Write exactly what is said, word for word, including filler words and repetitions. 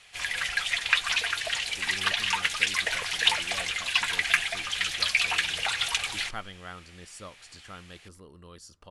He's padding around in his socks to try and make as little noise as possible.